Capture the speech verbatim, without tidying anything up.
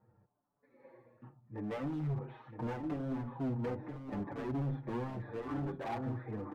The men smoking food and trading stories on the battlefield.